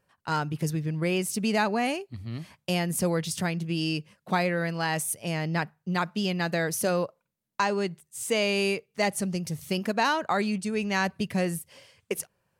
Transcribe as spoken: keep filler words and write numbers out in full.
um, because we've been raised to be that way. Mm-hmm. And so we're just trying to be quieter and less and not, not be another. So I would say that's something to think about. Are you doing that because it's